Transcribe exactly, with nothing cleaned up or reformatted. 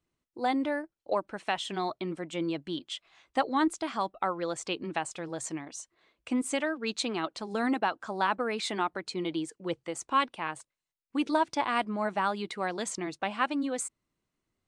lender, or professional in Virginia Beach that wants to help our real estate investor listeners. Consider reaching out to learn about collaboration opportunities with this podcast. We'd love to add more value to our listeners by having you assist